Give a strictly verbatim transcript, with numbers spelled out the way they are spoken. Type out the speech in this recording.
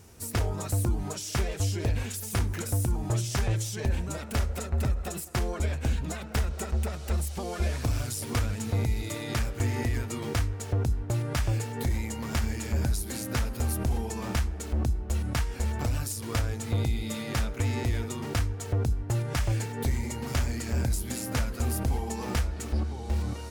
Словно сумасшедшие, сука, сумасшедшие. На та-та-та-танцполе, на та-та-та-танцполе. Позвони, я приеду. Ты моя звезда танцпола. Позвони, я приеду. Ты моя звезда танцпола.